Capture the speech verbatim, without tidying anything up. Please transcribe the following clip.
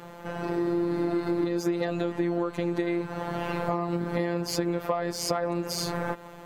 is the end of the working day, um, and signifies silence.